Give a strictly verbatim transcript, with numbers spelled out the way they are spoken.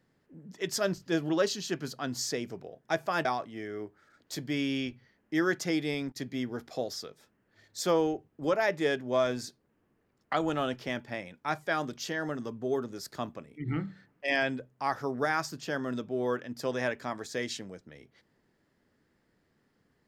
it's un, the relationship is unsavable. I find out you to be irritating, to be repulsive. So what I did was I went on a campaign. I found the chairman of the board of this company, mm-hmm. and I harassed the chairman of the board until they had a conversation with me.